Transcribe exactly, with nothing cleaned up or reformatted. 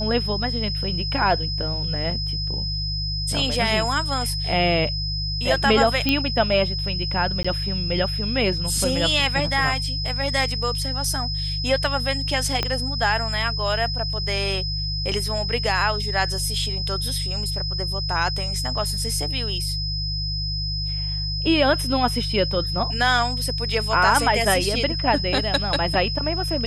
levou, mas a gente foi indicado, então, né, tipo... Sim, já é isso. um avanço. É, e é, eu tava melhor ve... filme também a gente foi indicado, melhor filme, melhor filme mesmo, não Sim, foi melhor filme. Sim, é verdade, é verdade, boa observação. E eu tava vendo que as regras mudaram, né, agora pra poder... Eles vão obrigar os jurados a assistirem todos os filmes pra poder votar, tem esse negócio, não sei se você viu isso. E antes não assistia todos, não? Não, você podia votar ah, sem ter assistido. Ah, mas aí é brincadeira. Não, mas aí também você